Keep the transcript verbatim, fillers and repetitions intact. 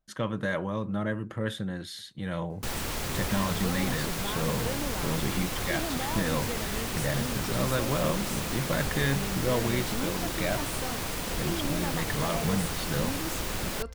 discovered that, well, not every person is, you know, technology native. So there was a huge gap to fill in that instance. I was like, well, if I could figure out ways to fill the gap, it was going to make a lot of money still.